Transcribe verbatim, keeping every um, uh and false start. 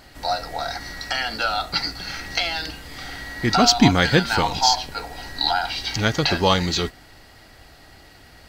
by the way. And, uh, and it must uh, be my headphones. And I thought the volume was okay.